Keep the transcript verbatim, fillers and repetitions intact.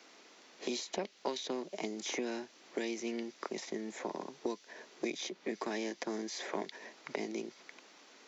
His job also ensures raising questions for work which require tones from bending.